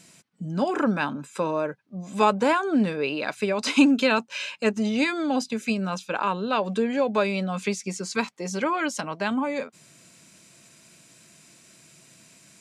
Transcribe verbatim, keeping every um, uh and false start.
normen för vad den nu är. För jag tänker att ett gym måste ju finnas för alla, och du jobbar ju inom Friskis och Svettis-rörelsen, och den har ju